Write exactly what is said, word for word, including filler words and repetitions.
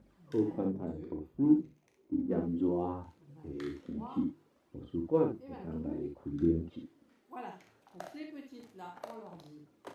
好款待护肤，伫炎热诶天气，图书馆会当来开冷气。